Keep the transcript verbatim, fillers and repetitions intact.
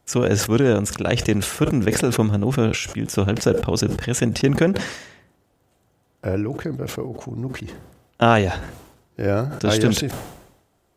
so als würde er uns gleich den vierten Wechsel vom Hannover-Spiel zur Halbzeitpause präsentieren können. Äh, Lohkemper für Okunuki. Ah ja, ja. Das ah, stimmt. Ja,